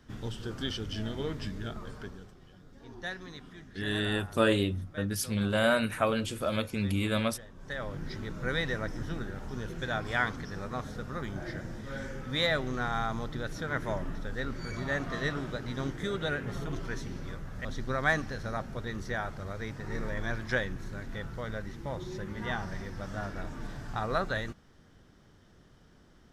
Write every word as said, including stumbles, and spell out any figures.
ostetricia, ginecologia e pediatria. In termini più إيه generali, طيب بسم rispetto الله نحاول نشوف أماكن جديدة مثلا. presente oggi, che prevede la chiusura di alcuni ospedali anche della nostra provincia, vi è una motivazione forte del Presidente De Luca di non chiudere nessun presidio. Sicuramente sarà potenziata la rete dell'emergenza, che è poi la risposta immediata che va data all'utente.